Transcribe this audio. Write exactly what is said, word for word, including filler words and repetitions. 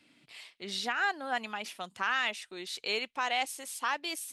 Já no Animais Fantásticos, ele parece, sabe,